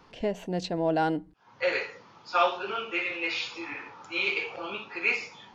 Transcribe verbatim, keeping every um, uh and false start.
Kesneçe molan. Evet, salgının derinleştirdiği ekonomik kriz